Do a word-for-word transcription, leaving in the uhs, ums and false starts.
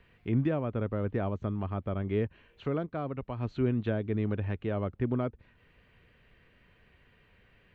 ඉන්දියාව අතර පැවති අවසන් මහා තරගයේ ශ්‍රී ලංකාවට පහසුවෙන් ජය ගැනීමට හැකියාවක් තිබුණත්